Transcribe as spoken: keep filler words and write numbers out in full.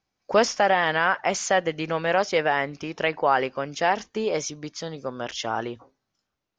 Quest'arena è sede di numerosi eventi tra i quali concerti e esibizioni commerciali.